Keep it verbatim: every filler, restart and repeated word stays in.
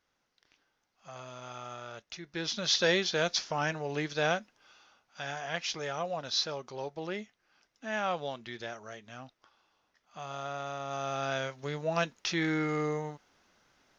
Uh, two business days, that's fine. We'll leave that. Uh, actually, I want to sell globally. Nah, I won't do that right now. Uh, we want to